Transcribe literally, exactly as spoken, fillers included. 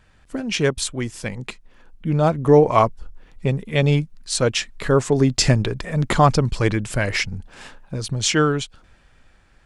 Friendships, we think, do not grow up in any such carefully tended and contemplated fashion as Messrs.